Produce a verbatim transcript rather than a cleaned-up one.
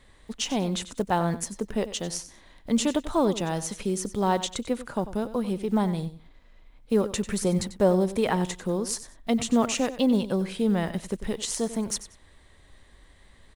will change for the balance of the purchase, and should apologize if he is obliged to give copper or heavy money. He ought to present a bill of the articles, and not show any ill humour if the purchaser thinks